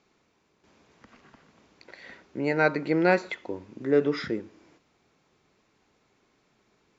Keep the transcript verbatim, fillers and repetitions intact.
мне надо гимнастику для души